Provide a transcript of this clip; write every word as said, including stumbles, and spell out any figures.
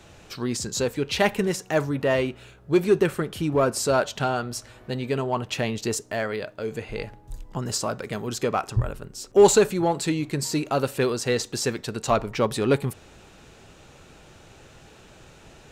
recent. So if you're checking this every day with your different keyword search terms, then you're going to want to change this area over here on this side. But again, we'll just go back to relevance. Also, if you want to, you can see other filters here specific to the type of jobs you're looking for.